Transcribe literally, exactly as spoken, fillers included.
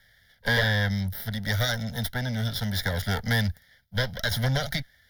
Øhm, fordi vi har en, en spændende nyhed, som vi skal afsløre. Men hvor, altså, hvornår gik